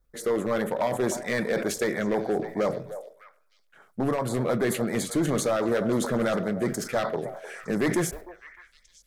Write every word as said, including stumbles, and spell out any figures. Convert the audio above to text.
those running for office and at the state and local level. Moving on to some updates from the institutional side, we have news coming out of Invictus Capital. Invictus